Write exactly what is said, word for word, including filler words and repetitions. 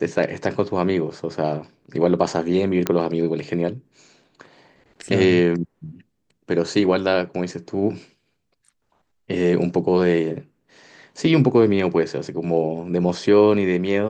esta- estás con tus amigos, o sea, igual lo pasas bien, vivir con los amigos igual es genial. Claro. Eh, pero sí, igual da, como dices tú, eh, un poco de, sí, un poco de miedo puede ser, así como de emoción y de miedo.